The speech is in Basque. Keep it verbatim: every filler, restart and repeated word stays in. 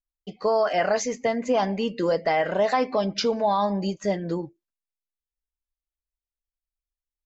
erresistentzia handitu eta erregai kontsumoa handitzen du.